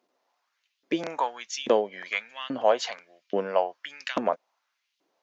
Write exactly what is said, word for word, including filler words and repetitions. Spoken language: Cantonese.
邊個會知道愉景灣海澄湖畔路邊間民